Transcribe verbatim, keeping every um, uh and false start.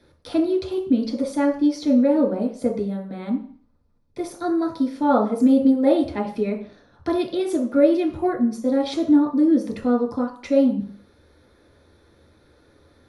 "Can you take me to the South Eastern Railway?" said the young man. "This unlucky fall has made me late, I fear, but it is of great importance that I should not lose the twelve o'clock train."